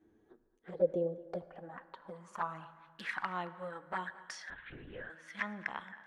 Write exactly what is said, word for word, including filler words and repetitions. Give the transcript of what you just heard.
added the old diplomat with a sigh. If I were but a few years younger,